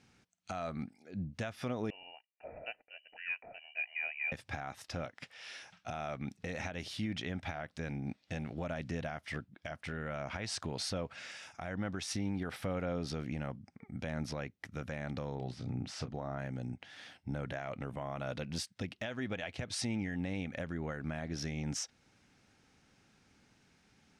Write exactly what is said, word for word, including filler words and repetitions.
um, definitely path took. Um, it had a huge impact in in what I did after after uh, high school. So I remember seeing your photos of, you know, bands like the Vandals and Sublime and No Doubt, Nirvana, that just like everybody. I kept seeing your name everywhere in magazines.